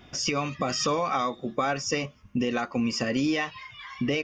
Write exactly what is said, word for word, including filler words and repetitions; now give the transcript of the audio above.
Pasó a ocuparse de la comisaría de